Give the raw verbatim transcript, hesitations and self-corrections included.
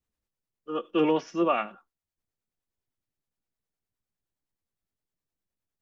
俄俄罗斯吧？